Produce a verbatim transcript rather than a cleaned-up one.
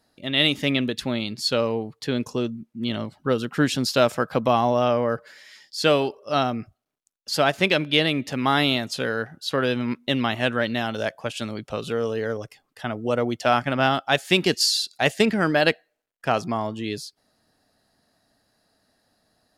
and anything in between. So to include, you know, Rosicrucian stuff or Kabbalah or so. Um, so I think I'm getting to my answer sort of in, in my head right now to that question that we posed earlier, like kind of what are we talking about? I think it's, I think Hermetic cosmology is